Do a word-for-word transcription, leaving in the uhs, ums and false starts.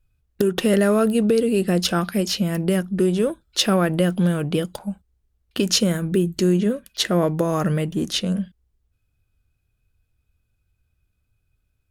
Lutelawa gibedo ki kacokki i ceng adek ducu cawa adek me odiko ki ceng abic ducu cawa aboro me dyeceng.